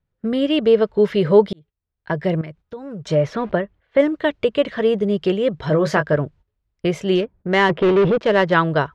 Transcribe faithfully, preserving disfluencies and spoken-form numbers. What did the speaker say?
मेरी बेवकूफ़ी होगी अगर मैं तुम जैसों पर फिल्म का टिकट खरीदने के लिए भरोसा करूं, इसलिए मैं अकेले ही चला जाऊंगा।